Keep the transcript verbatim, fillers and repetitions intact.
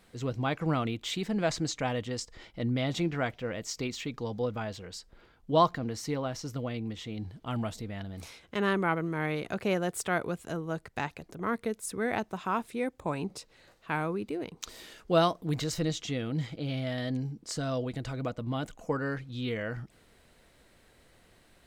is with Mike Aroney, Chief Investment Strategist and Managing Director at State Street Global Advisors. Welcome to C L S's The Weighing Machine. I'm Rusty Vanneman. And I'm Robin Murray. Okay, let's start with a look back at the markets. We're at the half-year point. How are we doing? Well, we just finished June, and so we can talk about the month, quarter, year.